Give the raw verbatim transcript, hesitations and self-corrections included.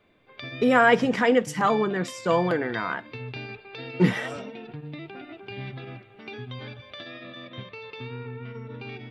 Yeah, I can kind of tell when they're stolen or not.